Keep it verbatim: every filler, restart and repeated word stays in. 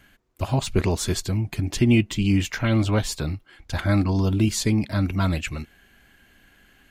The hospital system continued to use Transwestern to handle the leasing and management.